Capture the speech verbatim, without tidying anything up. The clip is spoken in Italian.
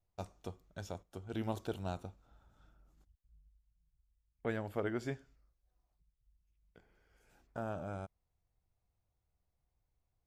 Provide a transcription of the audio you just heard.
Esatto, esatto, rima alternata. Vogliamo fare così? Ah, ah.